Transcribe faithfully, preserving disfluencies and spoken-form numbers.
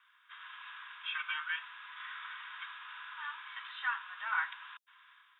Should there be? Well, it's a shot in the dark.